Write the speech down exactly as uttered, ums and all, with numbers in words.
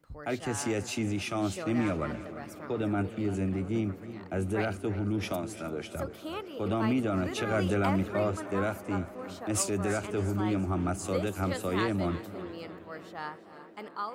هر کسی از چیزی شانس نمی‌آورد. خود من توی زندگیم از درخت هلو شانس نداشتم. خدا می‌داند چقدر دلم می‌خواست درختی مثل درخت هلوی محمد صادق همسایه‌مان